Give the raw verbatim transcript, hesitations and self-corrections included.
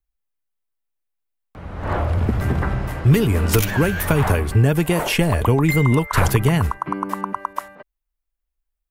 Millions of great photos never get shared or even looked at again.